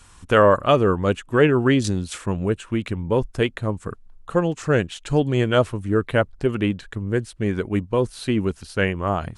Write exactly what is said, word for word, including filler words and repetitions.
There are other, much greater reasons from which we can both take comfort. Colonel Trench told me enough of your captivity to convince me that we both see with the same eyes.